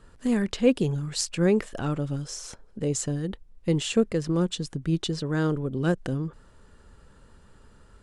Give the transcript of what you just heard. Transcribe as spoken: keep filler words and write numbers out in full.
"They are taking our strength out of us," they said, and shook as much as the beeches around would let them.